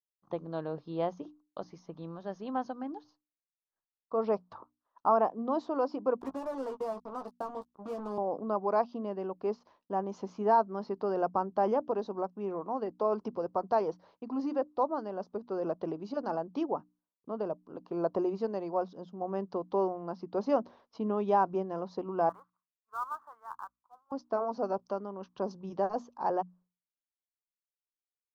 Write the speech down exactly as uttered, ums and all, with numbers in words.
tecnología así, o si seguimos así más o menos. Correcto. Ahora, no es solo así, pero primero la idea es, ¿no? Estamos viendo una vorágine de lo que es la necesidad, ¿no es cierto?, de la pantalla, por eso Black Mirror, ¿no? De todo el tipo de pantallas. Inclusive toman el aspecto de la televisión a la antigua, ¿no? De la, la- que la televisión era igual en su momento toda una situación, sino ya vienen los celulares. Va más allá a cómo estamos adaptando nuestras vidas a la